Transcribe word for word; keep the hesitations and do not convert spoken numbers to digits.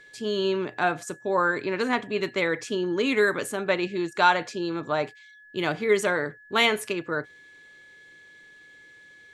team of support. You know, it doesn't have to be that they're a team leader, but somebody who's got a team of like, you know, here's our landscaper.